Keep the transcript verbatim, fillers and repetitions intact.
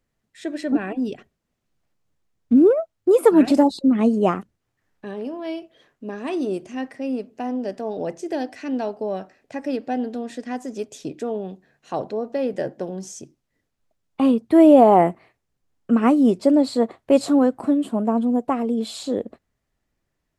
是不是蚂蚁啊？嗯，你怎么知道蚂蚁是蚂蚁呀？啊，因为蚂蚁它可以搬得动，我记得看到过，它可以搬得动是它自己体重好多倍的东西。哎，对耶，蚂蚁真的是被称为昆虫当中的大力士。